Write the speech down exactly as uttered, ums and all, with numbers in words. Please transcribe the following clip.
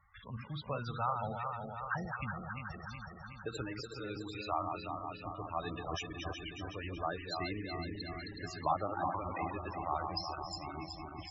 und Fußball sogar auf Halbfinale. Zunächst äh, muss ich sagen, also ich bin total enttäuscht. Ich habe es live gesehen. Es war dann einfach am Ende des Tages.